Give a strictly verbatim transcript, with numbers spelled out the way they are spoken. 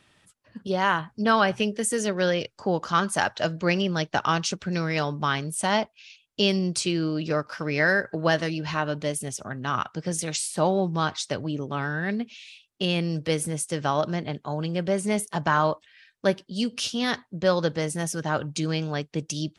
Yeah, no, I think this is a really cool concept of bringing like the entrepreneurial mindset into your career, whether you have a business or not, because there's so much that we learn in business development and owning a business about, like, you can't build a business without doing like the deep